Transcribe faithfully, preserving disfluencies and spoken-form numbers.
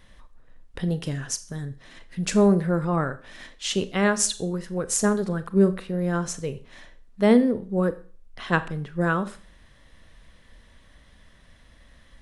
Penny gasped then, controlling her horror. She asked with what sounded like real curiosity, "Then what happened, Ralph?"